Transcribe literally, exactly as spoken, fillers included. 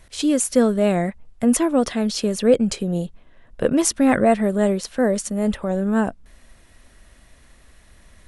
She is still there, and several times she has written to me, but Miss Brant read her letters first and then tore them up.